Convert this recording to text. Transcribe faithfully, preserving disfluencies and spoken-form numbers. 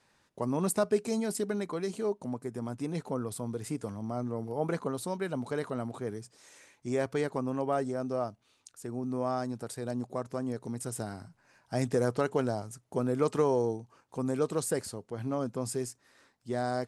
Cuando uno está pequeño, siempre en el colegio, como que te mantienes con los hombrecitos, nomás los hombres con los hombres, las mujeres con las mujeres. Y ya después, ya cuando uno va llegando a segundo año, tercer año, cuarto año, ya comienzas a, a interactuar con las, con el otro, con el otro sexo, pues, ¿no? Entonces, ya